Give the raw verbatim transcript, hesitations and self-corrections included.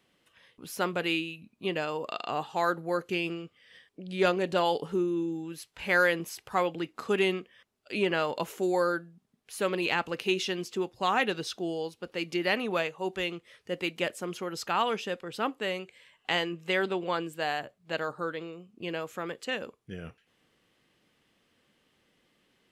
somebody, you know, a hardworking young adult whose parents probably couldn't, you know, afford so many applications to apply to the schools, but they did anyway, hoping that they'd get some sort of scholarship or something. And they're the ones that, that are hurting, you know, from it too. Yeah.